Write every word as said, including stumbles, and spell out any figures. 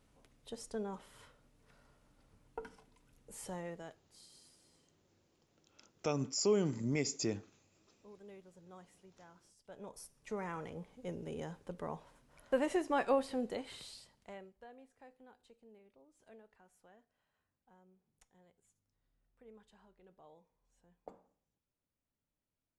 just enough so that танцуем вместе. All the noodles are nicely doused, but not drowning in the uh, the broth. So this is my autumn dish: um, Burmese coconut chicken noodles, ono kaswe, um, and it's pretty much a hug in a bowl. So.